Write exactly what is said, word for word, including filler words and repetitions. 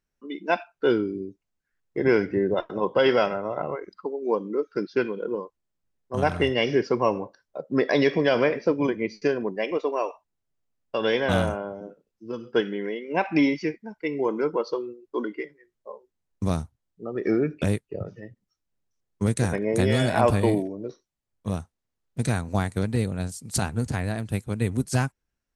bị ngắt từ cái đường từ đoạn Hồ Tây vào là nó đã không có nguồn nước thường xuyên vào nữa rồi, nó ngắt cái À, nhánh từ sông Hồng. À, mình anh nhớ không nhầm ấy, sông Du Lịch ngày xưa là một nhánh của sông Hồng, sau đấy à, là dân tỉnh mình mới ngắt đi chứ, ngắt cái nguồn nước vào sông Du Lịch ấy, nên nó, vâng. nó bị ứ kiểu, Đấy, kiểu thế, với trở cả thành cái nữa cái là em ao thấy, tù nước. vâng, với cả ngoài cái vấn đề gọi là xả nước thải ra, em thấy cái vấn đề vứt rác.